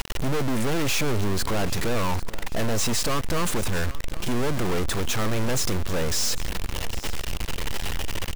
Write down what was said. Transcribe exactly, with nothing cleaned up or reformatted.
You may be very sure he was glad to go, and as he stalked off with her, he led the way to a charming nesting place.